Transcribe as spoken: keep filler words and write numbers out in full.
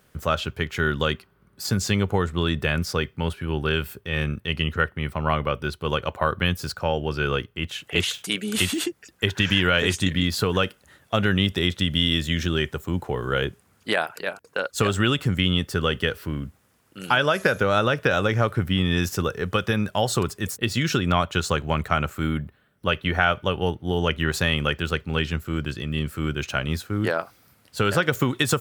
flash a picture, like since Singapore is really dense, like most people live in, again, correct me if I'm wrong about this, but like apartments is called, was it like H H D B? H, H D B, right? H D B. So like underneath the H D B is usually like the food court, right? Yeah, yeah. The, so yeah. It's really convenient to like get food. Mm. I like that though. I like that. I like how convenient it is to like, but then also it's it's it's usually not just like one kind of food. Like you have like well, like you were saying, like there's like Malaysian food, there's Indian food, there's Chinese food. Yeah. So it's yeah. like a food. It's a